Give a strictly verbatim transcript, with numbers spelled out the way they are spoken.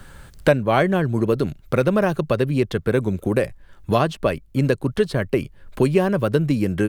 தன் வாழ்நாள் முழுவதும் பிரதமராக பதவியேற்ற பிறகும் கூட வாஜ்பாய் இந்த குற்றச்சாட்டை பொய்யான வதந்தி என்று